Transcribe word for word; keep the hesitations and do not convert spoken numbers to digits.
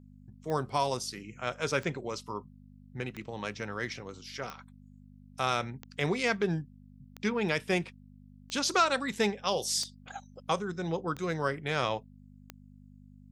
foreign policy, uh, as I think it was for many people in my generation. It was a shock. Um, and we have been doing, I think, just about everything else other than what we're doing right now